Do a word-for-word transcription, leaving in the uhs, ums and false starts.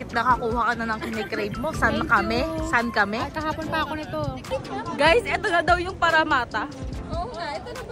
Nakakuha ka na ng kinikrave mo. Saan kami? Saan kami? Ay, kahapon pa ako nito. Guys, eto na daw yung Paramata. Oo nga, ito na